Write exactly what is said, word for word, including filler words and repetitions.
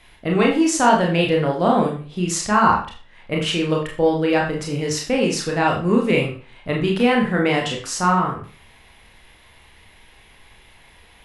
And when he saw the maiden alone, he stopped, and she looked boldly up into his face without moving, and began her magic song.